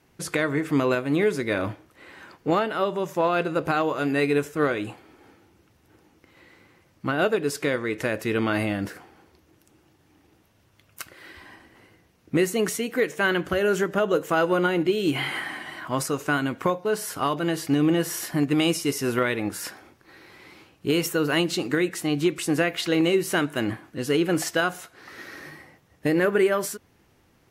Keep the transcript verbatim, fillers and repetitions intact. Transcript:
Discovery from eleven years ago. one over four to the power of negative three. My other discovery tattooed on my hand. Missing secret found in Plato's Republic five oh nine D. Also found in Proclus, Albanus, Numinus, and Damascius' writings. Yes, those ancient Greeks and Egyptians actually knew something. There's even stuff that nobody else